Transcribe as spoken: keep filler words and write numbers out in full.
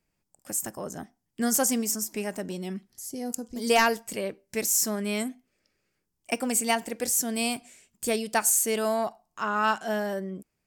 questa cosa. Non so se mi sono spiegata bene. Sì, ho capito. Le altre persone, è come se le altre persone ti aiutassero a uh,